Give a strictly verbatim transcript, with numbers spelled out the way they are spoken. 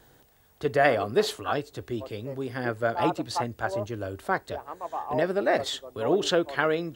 Today on this flight to Peking we have uh, eighty percent passenger load factor. Nevertheless, we're also carrying